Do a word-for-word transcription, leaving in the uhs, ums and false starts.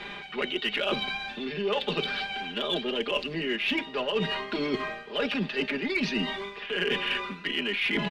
Do I get the job? Yep. Now that I got me a sheepdog, uh, I can take it easy. Being a sheep